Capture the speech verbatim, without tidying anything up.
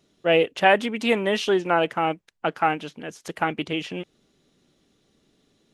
right? ChatGPT initially is not a comp a consciousness; it's a computation.